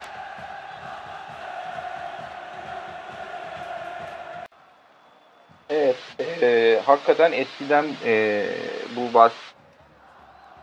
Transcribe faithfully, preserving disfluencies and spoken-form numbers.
Evet, e, hakikaten eskiden e, bu bahs